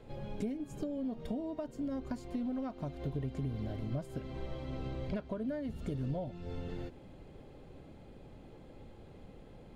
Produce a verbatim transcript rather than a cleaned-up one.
伝送の討伐の証というものが獲得できるようになります。これなんですけれども、